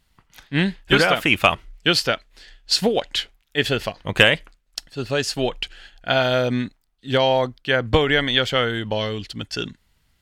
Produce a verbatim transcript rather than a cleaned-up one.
Mm, just det. FIFA. Just det. Svårt i FIFA. Okej. Okay. FIFA är svårt. Um, jag börjar med, jag kör ju bara Ultimate Team.